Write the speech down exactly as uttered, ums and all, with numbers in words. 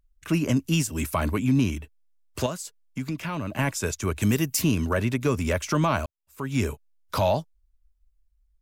quickly and easily find what you need. Plus, you can count on access to a committed team ready to go the extra mile for you. Call,